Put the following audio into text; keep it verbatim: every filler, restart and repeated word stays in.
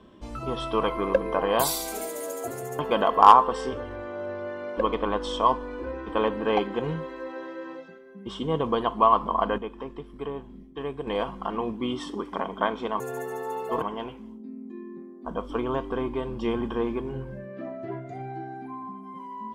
Ya, sturek dulu bentar ya. Nah, gak ada apa-apa sih. Coba kita lihat shop, kita lihat dragon. Di sini ada banyak banget dong. Ada detektif dragon ya, Anubis, wih keren-keren sih namanya nih. Ada freelance dragon, jelly dragon.